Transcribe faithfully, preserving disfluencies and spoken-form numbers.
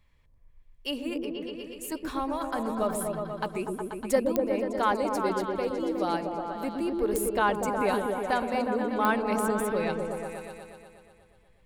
ਇਹ ਇੱਕ ਸੁਖਾਵਾਂ ਅਨੁਭਵ ਸੀ ਅਤੇ ਜਦੋਂ ਮੈਂ ਕਾਲਜ ਵਿੱਚ ਪਹਿਲੀ ਵਾਰ ਵਿੱਤੀ ਪੁਰਸਕਾਰ ਜਿੱਤਿਆ ਤਾਂ ਮੈਨੂੰ ਮਾਣ ਮਹਿਸੂਸ ਹੋਇਆ।